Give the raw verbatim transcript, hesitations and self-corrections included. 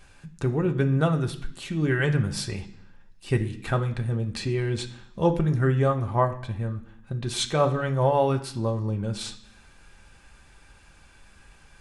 There would have been none of this peculiar intimacy. Kitty coming to him in tears, opening her young heart to him, and discovering all its loneliness.